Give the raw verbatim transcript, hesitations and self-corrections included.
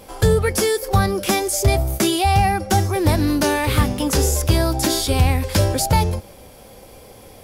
Ubertooth one can sniff the air, but remember, hacking's a skill to share. Respect